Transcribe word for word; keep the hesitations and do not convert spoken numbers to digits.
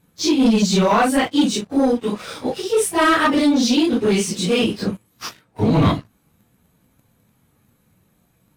de religiosa e de culto, o que está abrangido por esse direito? Como não?